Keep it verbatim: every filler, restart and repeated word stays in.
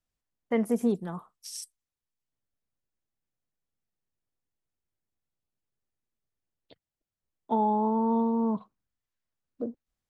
เซนซิทีฟเนาะอ๋อ